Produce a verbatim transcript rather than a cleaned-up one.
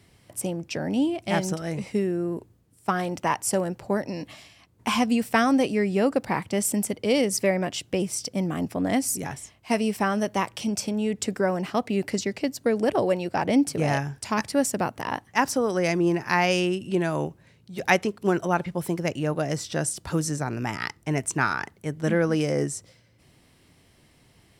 same journey and Absolutely. Who find that so important. Have you found that your yoga practice, since it is very much based in mindfulness, yes, have you found that that continued to grow and help you because your kids were little when you got into yeah. it? Talk to us about that. Absolutely. I mean, I, you know, I think when a lot of people think that yoga is just poses on the mat, and it's not. It literally mm-hmm. is